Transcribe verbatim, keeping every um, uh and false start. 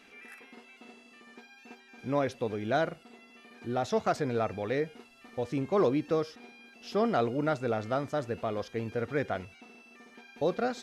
No es todo hilar, las hojas en el arbolé o cinco lobitos son algunas de las danzas de palos que interpretan. Otras